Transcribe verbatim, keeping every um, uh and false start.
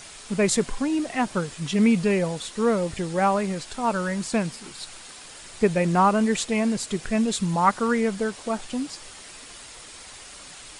With a supreme effort, Jimmie Dale strove to rally his tottering senses. Did they not understand the stupendous mockery of their questions?